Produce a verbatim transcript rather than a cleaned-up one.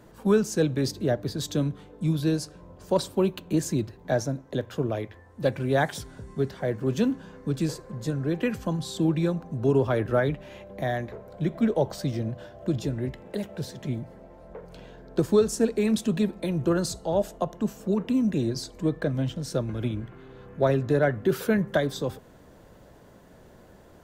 Fuel cell-based E I P system uses phosphoric acid as an electrolyte that reacts with hydrogen, which is generated from sodium borohydride and liquid oxygen to generate electricity. The fuel cell aims to give endurance of up to fourteen days to a conventional submarine. While there are different types of